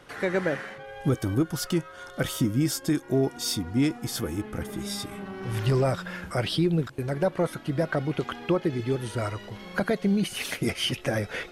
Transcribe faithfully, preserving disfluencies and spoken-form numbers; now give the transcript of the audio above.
КГБ. В этом выпуске архивисты о себе и своей профессии. В делах архивных иногда просто тебя как будто кто-то ведет за руку. Какая-то мистика, я считаю.